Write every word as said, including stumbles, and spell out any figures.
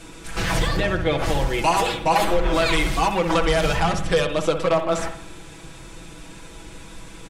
Never go full read. Mom, mom wouldn't let me. Mom wouldn't let me out of the house today unless I put on my.